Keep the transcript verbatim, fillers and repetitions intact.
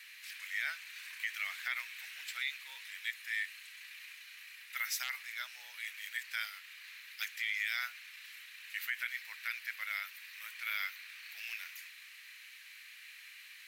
municipalidad, que trabajaron con mucho ahínco en este trazar, digamos, en, en esta actividad que fue tan importante para nuestra comuna.